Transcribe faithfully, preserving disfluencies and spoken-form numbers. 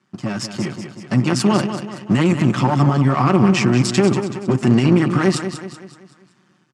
Cast Q. And guess what? Now you can call them on your auto insurance too, with the name of your price.